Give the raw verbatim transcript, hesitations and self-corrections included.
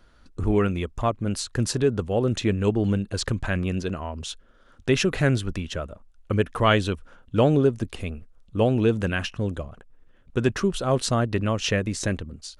who were in the apartments considered the volunteer noblemen as companions in arms. They shook hands with each other, amid cries of, "Long live the king! Long live the National Guard!" But the troops outside did not share these sentiments.